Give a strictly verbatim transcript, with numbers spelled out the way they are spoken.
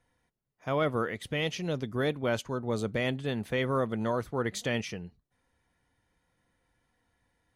However, expansion of the grid westward was abandoned in favor of a northward extension.